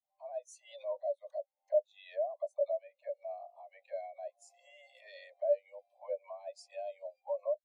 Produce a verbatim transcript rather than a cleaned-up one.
Haïti, dans l'occasion quatre juillet, l'ambassade américaine en Haïti, et ben, il y a un gouvernement haïtien, il y a un bon note.